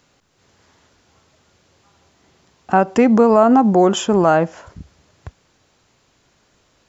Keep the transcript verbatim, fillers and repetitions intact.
а ты была на больше live